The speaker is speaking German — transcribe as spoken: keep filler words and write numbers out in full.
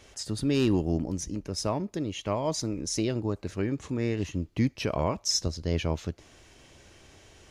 aus dem E U-Raum. Und das Interessante ist das, ein sehr guter Freund von mir ist ein deutscher Arzt, also der arbeitet